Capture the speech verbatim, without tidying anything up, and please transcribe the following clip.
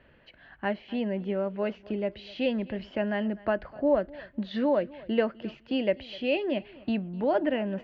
афина деловой стиль общения, профессиональный подход, джой легкий стиль общения и бодрое настроение.